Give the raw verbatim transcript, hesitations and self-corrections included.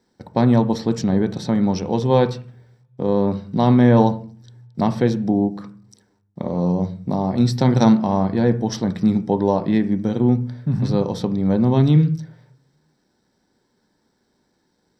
tak pani alebo slečna Iveta sa mi môže ozvať na mail, na Facebook, na Instagram a ja jej pošlem knihu podľa jej výberu uh-huh. s osobným venovaním.